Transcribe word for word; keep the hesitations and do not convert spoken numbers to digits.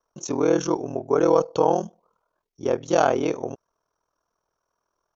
munsi w'ejo umugore wa Tom yabyaye umwana